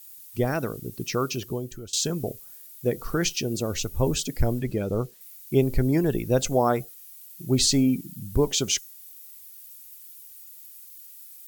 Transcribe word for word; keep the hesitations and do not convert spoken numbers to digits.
gather, that the church is going to assemble, that Christians are supposed to come together in community. That's why we see books of